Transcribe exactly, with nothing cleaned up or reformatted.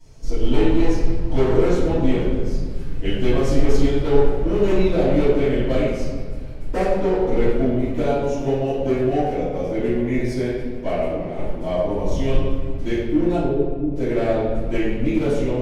Leyes correspondientes. El tema sigue siendo una herida abierta en el país. Tanto republicanos como demócratas deben unirse para la aprobación de una ley integral de inmigración